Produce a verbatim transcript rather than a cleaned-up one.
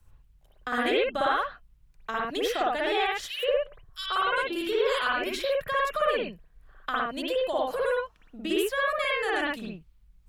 আরে বাহ, আপনি সকালে এক শিফট আবার বিকেলে আরেক শিফট কাজ করেন। আপনি কি কখনো বিশ্রাম নেন না নাকি?